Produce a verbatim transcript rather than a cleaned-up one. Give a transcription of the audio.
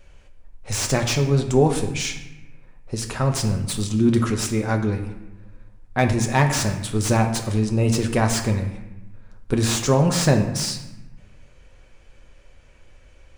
His stature was dwarfish, his countenance was ludicrously ugly, and his accent was that of his native Gascony, but his strong sense